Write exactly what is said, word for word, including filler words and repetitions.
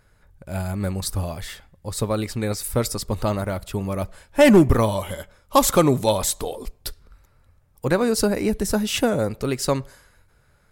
äh, med mustasch. Och så var liksom deras första spontana reaktion var att hej nu bra he, han ska nog vara stolt. Och det var ju så här, jätte så här skönt och liksom